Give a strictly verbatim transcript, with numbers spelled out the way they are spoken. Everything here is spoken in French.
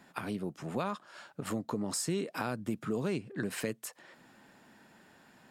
arrivent au pouvoir, vont commencer à déplorer le fait